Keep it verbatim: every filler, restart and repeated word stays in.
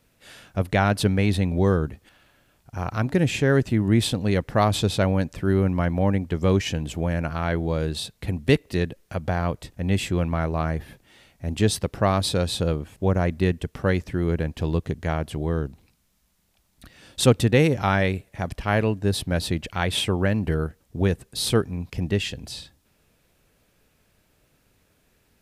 of God's amazing Word. Uh, I'm going to share with you recently a process I went through in my morning devotions when I was convicted about an issue in my life, and just the process of what I did to pray through it and to look at God's Word. So today I have titled this message, I Surrender with Certain Conditions.